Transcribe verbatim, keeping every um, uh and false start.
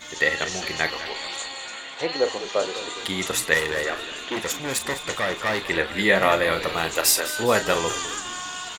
ja tehdä munkin näkökulmasta. Kiitos teille ja kiitos myös totta kai kaikille vieraille, joita mä en tässä luetellut.